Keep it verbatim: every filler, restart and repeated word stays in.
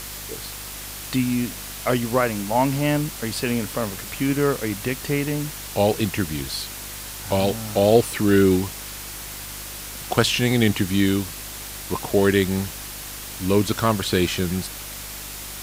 Yes. Do you are you writing longhand? Are you sitting in front of a computer? Are you dictating? All interviews, all ah. all through questioning an interview, recording loads of conversations.